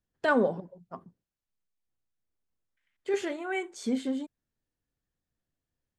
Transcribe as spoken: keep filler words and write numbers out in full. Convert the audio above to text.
但我会不爽，就是因为其实是